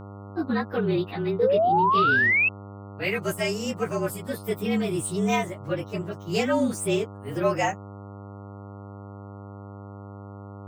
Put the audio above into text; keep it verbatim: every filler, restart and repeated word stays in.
No conozco el medicamento que tienen que... Bueno, pues ahí, por favorcito, usted tiene medicinas. Por ejemplo, quiero usted de droga.